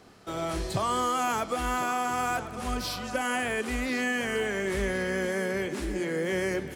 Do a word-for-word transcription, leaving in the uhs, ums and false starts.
تا ابد مشتعلیم